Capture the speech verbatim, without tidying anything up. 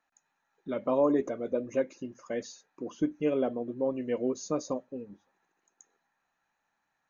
La parole est à Madame Jacqueline Fraysse, pour soutenir l'amendement numéro cinq cent onze.